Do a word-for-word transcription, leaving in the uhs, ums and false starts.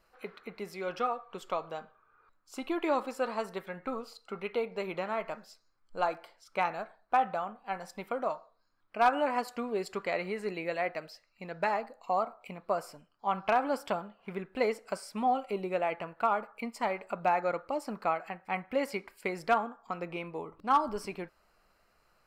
it, it is your job to stop them. Security officer has different tools to detect the hidden items, like scanner, pat down and a sniffer dog. Traveler has two ways to carry his illegal items, in a bag or in a person. On traveler's turn, he will place a small illegal item card inside a bag or a person card and, and place it face down on the game board. Now the security